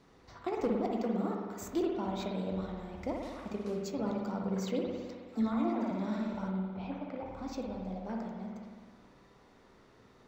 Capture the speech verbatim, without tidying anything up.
අනතුරුව එතුමා අස්ගිරි පාර්ශවයේ මහානායක අතිපූජ්‍ය වාරකාගුරු ශ්‍රී ඥානරත්න නාහිමිපාණන් පැහැදිලි කළ ආශිර්වාද ලබා ගන්නත්